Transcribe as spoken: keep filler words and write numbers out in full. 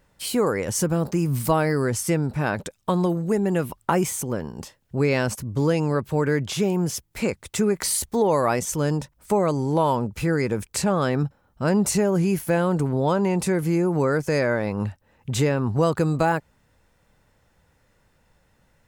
Curious about the virus impact on the women of Iceland, we asked Bling reporter James Pick to explore Iceland for a long period of time until he found one interview worth airing. Jim, welcome back.